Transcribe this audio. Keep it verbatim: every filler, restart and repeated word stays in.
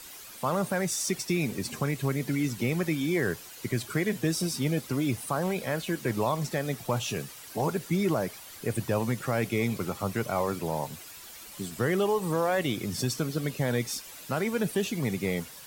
Final Fantasy sixteen is twenty twenty-three's Game of the Year because Creative Business Unit three finally answered the long-standing question, what would it be like if a Devil May Cry game was one hundred hours long? There's very little variety in systems and mechanics, not even a fishing minigame,